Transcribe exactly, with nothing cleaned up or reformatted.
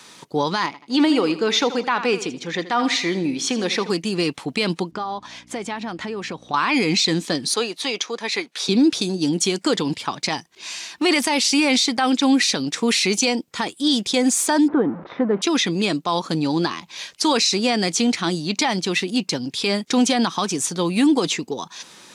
国外，因为有一个社会大背景，就是当时女性的社会地位普遍不高，再加上她又是华人身份，所以最初她是频频迎接各种挑战。为了在实验室当中省出时间，她一天三顿吃的就是面包和牛奶。做实验呢，经常一站就是一整天，中间呢好几次都晕过去过。